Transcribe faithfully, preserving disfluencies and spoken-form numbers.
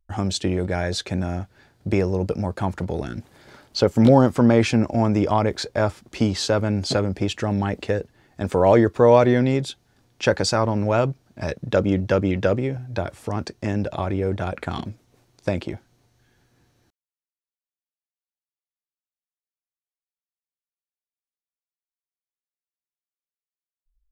home studio guys can uh, be a little bit more comfortable in. So for more information on the Audix F P seven seven-piece drum mic kit, and for all your pro audio needs, check us out on the web at w w w dot front end audio dot com. Thank you.